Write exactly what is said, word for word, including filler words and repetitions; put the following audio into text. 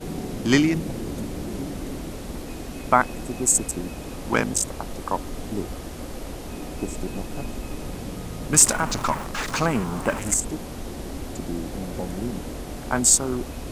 Lillian, back to the city where Mister Attercop lived. This did not happen. Mister Attercop claimed that he still to be in Bonroomy, and so